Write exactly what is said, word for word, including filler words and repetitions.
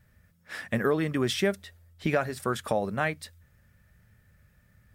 And early into his shift, he got his first call of the night.